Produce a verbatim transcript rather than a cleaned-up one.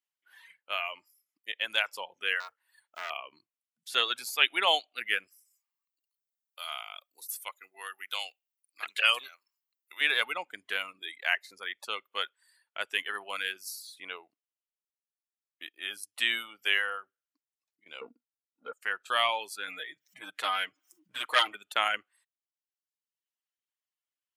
um, and that's all there. Um, so it's just like we don't again. Uh, what's the fucking word? We don't condone. We we don't condone the actions that he took, but I think everyone is you know is due their you know their fair trials, and they do the time, do the crime, do the time.